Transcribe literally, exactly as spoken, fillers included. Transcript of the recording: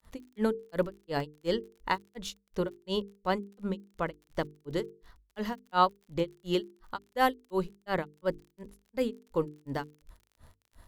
ஆயிரத்தி எழுநூற்றி அறுபத்தி ஐந்தில் அஹ்மத் துரானி பஞ்சாப் மீது படையெடுத்த போது மல்ஹர் ராவ் டெல்லியில் அப்தாலி ரோஹில்லா ராணுவத்துடன் சண்டையிட்டுக் கொண்டிருந்தார்.